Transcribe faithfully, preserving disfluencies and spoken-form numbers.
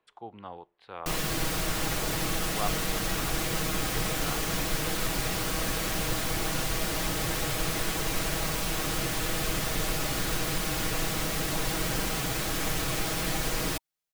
скубна от а,